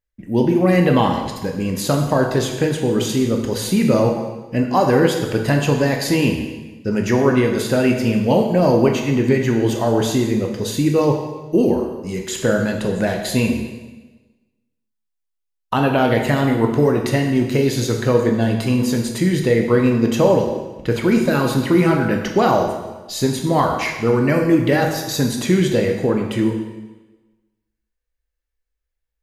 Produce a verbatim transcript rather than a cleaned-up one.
will be randomized. That means some participants will receive a placebo and others the potential vaccine. The majority of the study team won't know which individuals are receiving a placebo or the experimental vaccine. Onondaga County reported ten new cases of COVID nineteen since Tuesday, bringing the total to three thousand three hundred twelve since March. There were no new deaths since Tuesday, according to